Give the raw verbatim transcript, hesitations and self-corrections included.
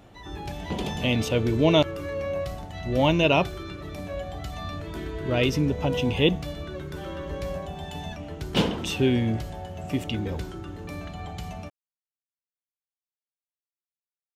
And so we want to wind that up, raising the punching head to fifty mil.